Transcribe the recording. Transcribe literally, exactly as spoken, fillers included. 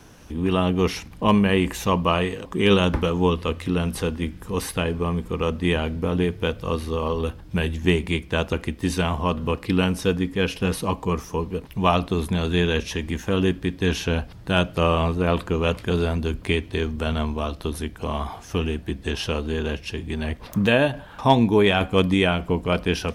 Világos, amelyik szabály életben volt a kilencedik osztályban, amikor a diák belépett, azzal megy végig. Tehát aki tizenhatban kilencedikes lesz, akkor fog változni az érettségi felépítése, tehát az elkövetkezendő két évben nem változik a fölépítése az érettséginek. De hangolják a diákokat és a